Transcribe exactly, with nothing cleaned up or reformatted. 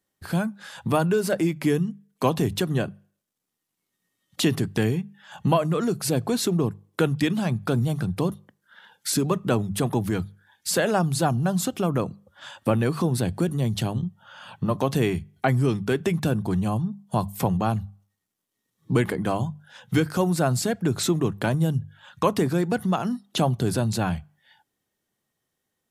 khác và đưa ra ý kiến có thể chấp nhận. Trên thực tế, mọi nỗ lực giải quyết xung đột cần tiến hành càng nhanh càng tốt. Sự bất đồng trong công việc sẽ làm giảm năng suất lao động, và nếu không giải quyết nhanh chóng, nó có thể ảnh hưởng tới tinh thần của nhóm hoặc phòng ban. Bên cạnh đó, việc không dàn xếp được xung đột cá nhân có thể gây bất mãn trong thời gian dài